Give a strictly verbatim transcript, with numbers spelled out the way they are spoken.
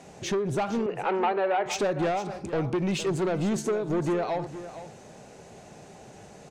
schönen Sachen an meiner Werkstatt, ja, und bin nicht in so einer Wüste, wo dir auch